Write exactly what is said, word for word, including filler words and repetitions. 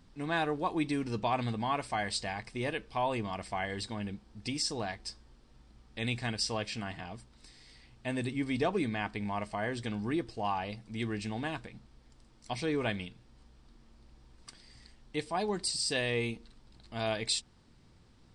no matter what we do to the bottom of the modifier stack, the edit poly modifier is going to deselect any kind of selection I have, and the U V W mapping modifier is going to reapply the original mapping. I'll show you what I mean. If I were to say, uh,